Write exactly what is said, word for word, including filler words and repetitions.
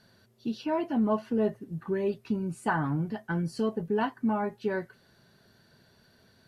He heard a muffled, grating sound and saw the black mare jerk forward.